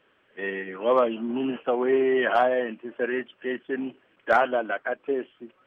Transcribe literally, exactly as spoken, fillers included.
eh waba minister we higher and tertiary education dala lakathesi